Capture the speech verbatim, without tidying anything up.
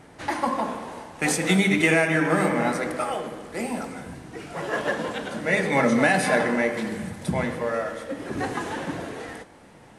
They said, you need to get out of your room. And I was like, oh, damn. It's amazing what a mess I can make in twenty-four hours.